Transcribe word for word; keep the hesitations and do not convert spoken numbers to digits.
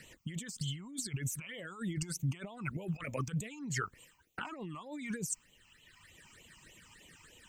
You just use it. It's there. You just get on it. Well, what about the danger? I don't know. You just...